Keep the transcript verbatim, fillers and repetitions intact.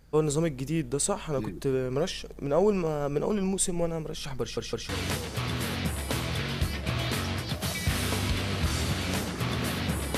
هو النظام الجديد ده صح. انا كنت مرشح من اول ما من اول الموسم وانا مرشح برشلونه.